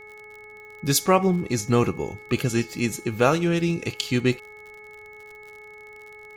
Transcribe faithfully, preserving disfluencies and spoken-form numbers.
This problem is notable because it is evaluating a cubic